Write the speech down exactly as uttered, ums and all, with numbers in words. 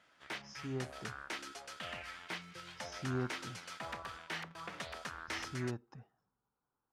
siete, siete, siete.